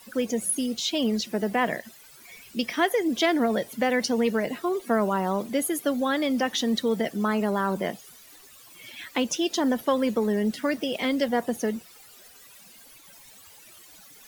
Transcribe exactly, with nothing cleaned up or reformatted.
likely to see change for the better. Because in general it's better to labor at home for a while, this is the one induction tool that might allow this. I teach on the Foley balloon toward the end of episode